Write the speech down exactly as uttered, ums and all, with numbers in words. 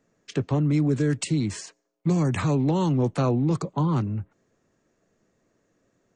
upon me with their teeth. Lord, how long wilt thou look on?